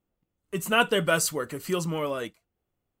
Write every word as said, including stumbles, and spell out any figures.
it's not their best work. It feels more like